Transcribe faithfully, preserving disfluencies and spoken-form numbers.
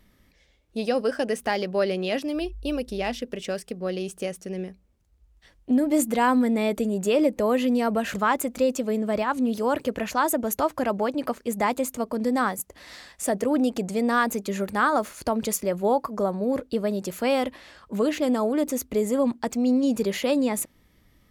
Ее выходы стали более нежными, и макияж и прически более естественными. Ну, без драмы на этой неделе тоже не обошлось. двадцать третьего января в Нью-Йорке прошла забастовка работников издательства Condé Nast. Сотрудники двенадцати журналов, в том числе Vogue, Glamour и Vanity Fair, вышли на улицы с призывом отменить решение